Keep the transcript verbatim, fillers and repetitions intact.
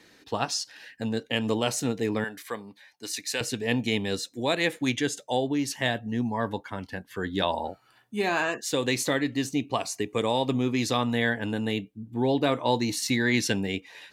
plus. And the, and the lesson that they learned from the success of Endgame is, what if we just always had new Marvel content for y'all? Yeah. So they started Disney Plus. They put all the movies on there, and then they rolled out all these series, and they